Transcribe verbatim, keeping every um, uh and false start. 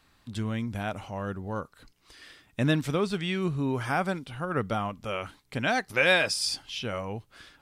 doing that hard work. And then for those of you who haven't heard about the Connect This show,